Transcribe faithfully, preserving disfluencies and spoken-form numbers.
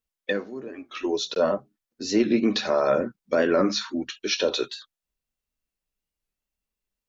Er wurde im Kloster Seligenthal bei Landshut bestattet.